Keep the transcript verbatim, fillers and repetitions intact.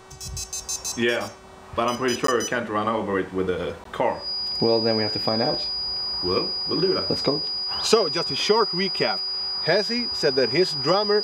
Yeah, but I'm pretty sure you can't run over it with a car. Well, then we have to find out. Well, we'll do that. Let's go. So, just a short recap. Hezzy said that his drummer